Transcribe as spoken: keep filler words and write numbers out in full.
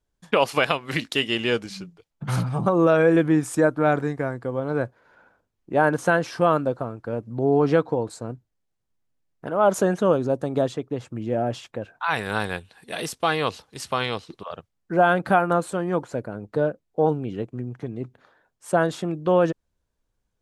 olmayan bir ülke geliyordu şimdi. Vallahi öyle bir hissiyat verdin kanka bana da. Yani sen şu anda kanka boğacak olsan. Yani varsayımsal olarak zaten gerçekleşmeyeceği aşikar. Aynen aynen. Ya İspanyol. İspanyol duvarım. Reenkarnasyon yoksa kanka olmayacak, mümkün değil. Sen şimdi doğacak.